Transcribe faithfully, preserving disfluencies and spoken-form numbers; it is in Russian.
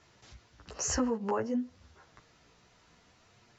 свободен